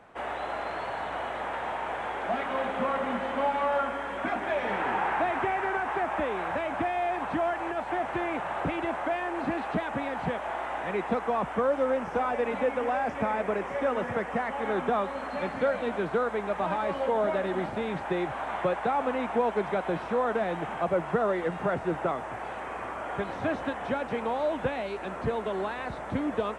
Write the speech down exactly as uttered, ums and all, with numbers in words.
Michael Jordan score fifty. They gave him a fifty. They gave Jordan a fifty. He defends his championship. And he took off further inside than he did the last time, but it's still a spectacular dunk and certainly deserving of the high score that he received, Steve. But Dominique Wilkins got the short end of a very impressive dunk. Consistent judging all day until the last two dunks.